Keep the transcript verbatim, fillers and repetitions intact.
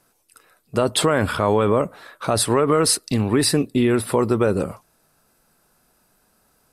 That trend, however, has reversed in recent years for the better.